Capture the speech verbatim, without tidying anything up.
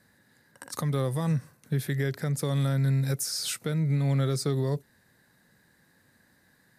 Es kommt darauf an, wie viel Geld kannst du online in Ads spenden, ohne dass du überhaupt